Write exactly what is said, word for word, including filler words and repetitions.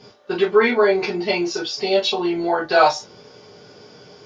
The debris ring contains substantially more dust